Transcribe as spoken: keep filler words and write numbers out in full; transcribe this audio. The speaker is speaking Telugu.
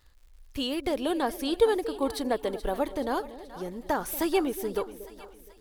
థియేటర్లో నా సీటు వెనుక కూర్చున్న అతని ప్రవర్తన ఎంత అసహ్యమేసిందో.